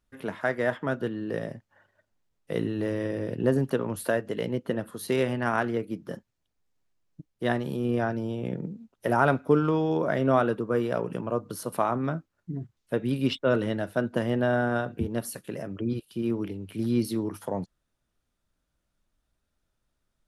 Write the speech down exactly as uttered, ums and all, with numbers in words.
لحاجة يا أحمد، ال ال لازم تبقى مستعد لأن التنافسية هنا عالية جدا. يعني إيه؟ يعني العالم كله عينه على دبي أو الإمارات بصفة عامة، مم. فبيجي يشتغل هنا، فأنت هنا بينافسك الأمريكي والإنجليزي والفرنسي.